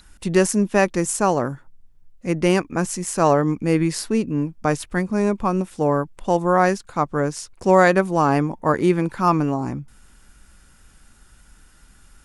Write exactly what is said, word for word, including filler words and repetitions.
To disinfect a cellar. A damp, messy cellar may be sweetened by sprinkling upon the floor pulverized copperas, chloride of lime, or even common lime.